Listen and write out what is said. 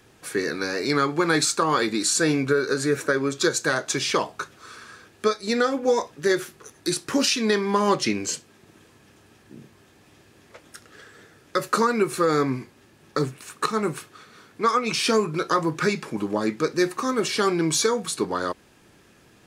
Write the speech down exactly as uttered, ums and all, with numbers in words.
And there, you know, when they started, it seemed as if they was just out to shock. But you know what? They've it's pushing them margins of kind of um, of kind of not only showed other people the way, but they've kind of shown themselves the way.